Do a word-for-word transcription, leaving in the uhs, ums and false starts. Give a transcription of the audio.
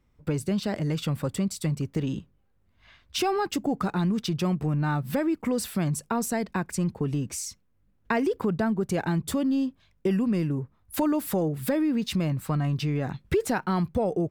presidential election for twenty twenty-three. Chioma Chukwuka and Uche Jumbo na very close friends outside acting colleagues. Aliko Dangote and Tony Elumelu follow for very rich men for Nigeria. Peter and Paul